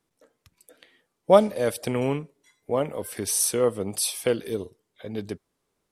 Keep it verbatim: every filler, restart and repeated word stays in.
One afternoon one of his servants fell ill, and a